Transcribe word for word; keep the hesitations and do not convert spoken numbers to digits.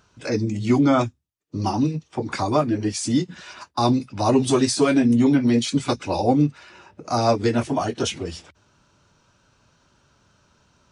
ein junger Mann vom Cover, nämlich Sie. Ähm, warum soll ich so einem jungen Menschen vertrauen, äh, wenn er vom Alter spricht?